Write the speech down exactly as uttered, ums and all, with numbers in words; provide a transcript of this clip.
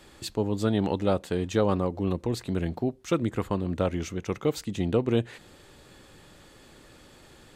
Z powodzeniem od lat działa na ogólnopolskim rynku. Przed mikrofonem Dariusz Wieczorkowski. Dzień dobry.